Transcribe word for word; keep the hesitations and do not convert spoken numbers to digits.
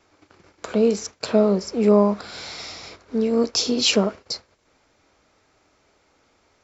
Please close your new T-shirt.